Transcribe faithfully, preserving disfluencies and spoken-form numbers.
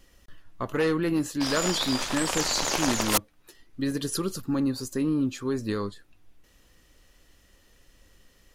А проявления солидарности начинаются с очевидного. Без ресурсов мы не в состоянии ничего сделать.